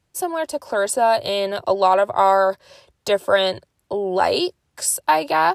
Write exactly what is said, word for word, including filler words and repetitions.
similar to Clarissa in a lot of our different likes, I guess.